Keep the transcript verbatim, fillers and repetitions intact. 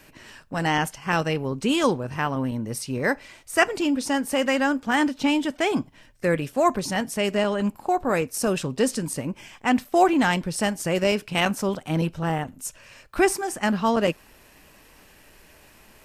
When asked how they will deal with Halloween this year, seventeen percent say they don't plan to change a thing, thirty-four percent say they'll incorporate social distancing, and forty-nine percent say they've canceled any plans. Christmas and holiday